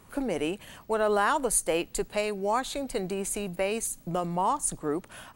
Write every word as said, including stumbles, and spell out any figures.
committee would allow the state to pay Washington, D C based the Moss Group